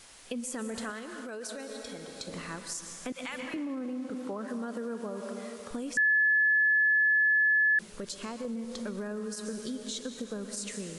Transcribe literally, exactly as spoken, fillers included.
In summertime, Rose Red attended to the house, and every morning before her mother awoke, placed which had in it a rose from each of the rose trees.